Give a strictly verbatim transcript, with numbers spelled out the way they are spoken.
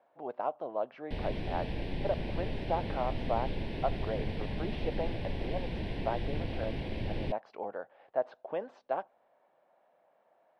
but without the luxury price tag. Hit up quince.com slash upgrade for free shipping and three hundred sixty-five day returns on your next order. That's quince dot com.